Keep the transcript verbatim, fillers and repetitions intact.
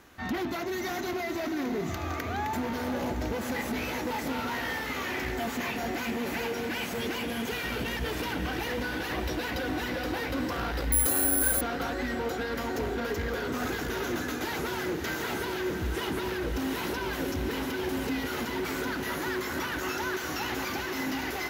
Muito obrigado, meus amigos. Essa daqui você não consegue levar.